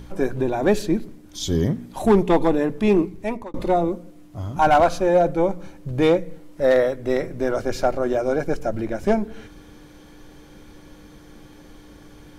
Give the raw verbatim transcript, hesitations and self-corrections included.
de la BESIR, sí, junto con el pin encontrado, ajá, a la base de datos de, eh, de, de los desarrolladores de esta aplicación.